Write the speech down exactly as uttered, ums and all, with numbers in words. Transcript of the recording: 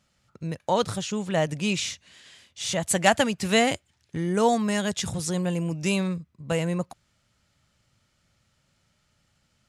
מאוד חשוב להדגיש שהצגת המתווה לא אומרת שחוזרים ללימודים בימים הקרובים.